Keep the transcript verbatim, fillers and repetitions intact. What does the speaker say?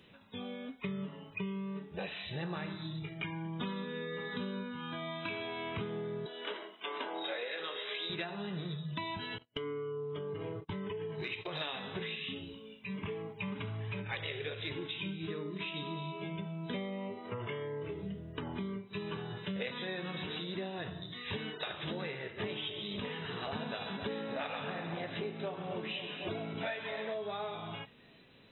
Dnes nemají. To je jenom střídání. Když pořád prší a někdo ti hučí do uší. Je to jenom střídání. Ta tvoje dnešní hlada za rohem mě přitom už úplně nová.